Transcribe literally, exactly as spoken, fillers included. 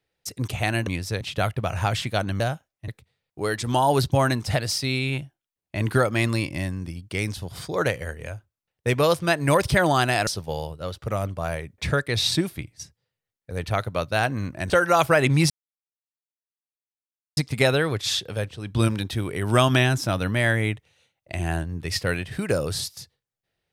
in Canada music. She talked about how she got into music, where Jamal was born in Tennessee and grew up mainly in the Gainesville, Florida area. They both met in North Carolina at a festival that was put on by Turkish Sufis. And they talk about that and, and started off writing music together, which eventually bloomed into a romance. Now they're married and they started Who Dosed.